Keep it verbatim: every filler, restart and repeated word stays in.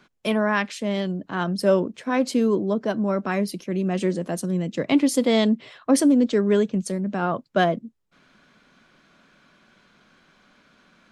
interaction. Um, so try to look up more biosecurity measures if that's something that you're interested in or something that you're really concerned about. But